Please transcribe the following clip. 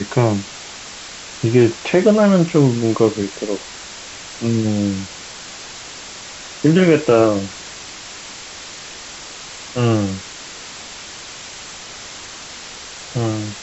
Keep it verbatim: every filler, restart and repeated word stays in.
그러니까 이게 퇴근하면 좀 뭔가 그렇더라고. 음, 힘들겠다. 음, 음.